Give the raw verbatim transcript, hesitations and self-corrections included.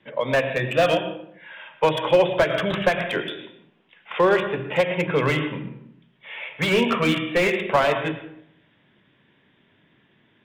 on NetSail's level was caused by two factors. First, the technical reason. We increased sales prices